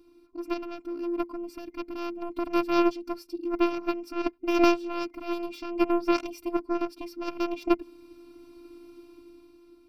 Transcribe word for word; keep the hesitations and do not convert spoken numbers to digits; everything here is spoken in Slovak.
Oznámila to eurokomisárka pre vnútorné záležitosti Julia Hancová, že krajiny Schengenu za istých okolností svoje hraničné